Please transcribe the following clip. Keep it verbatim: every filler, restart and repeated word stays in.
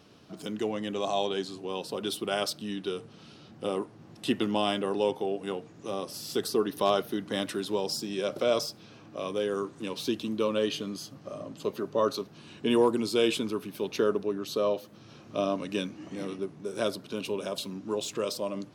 and going into the holidays as well. So I just would ask you to uh, keep in mind our local, you know, uh, six thirty-five Food Pantry as well as C E F S. Uh, they are, you know, seeking donations. Um, so if you're parts of any organizations or if you feel charitable yourself, um, again, you know, that has the potential to have some real stress on them